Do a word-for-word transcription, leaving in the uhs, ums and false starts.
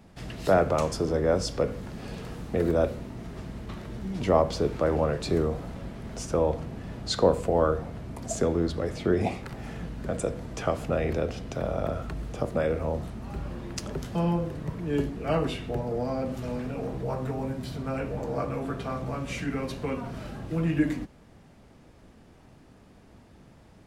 bad bounces, I guess, but maybe that drops it by one or two. Still score four, still lose by three. That's a tough night at uh, tough night at home. Um, yeah, I was won a lot. You know, you know, one going into tonight, won a lot in overtime, a lot in shootouts. But when you do